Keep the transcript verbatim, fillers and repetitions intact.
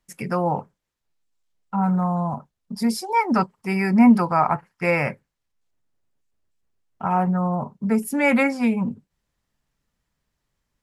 ですけど、あの、樹脂粘土っていう粘土があって、あの、別名レジン